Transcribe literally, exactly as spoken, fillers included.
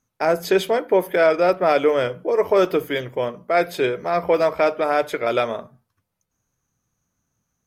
از چشمای پف کردت معلومه. برو خودتو فیلم کن بچه، من خودم ختم هرچی قلمم.